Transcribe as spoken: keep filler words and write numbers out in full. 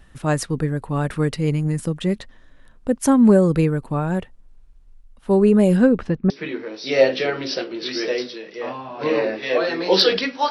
sacrifice will be required for attaining this object, but some will be required. For we may hope that... This video here. Yeah, Jeremy sent me the script. Restage it, yeah. Oh, yeah. yeah. yeah. Also, give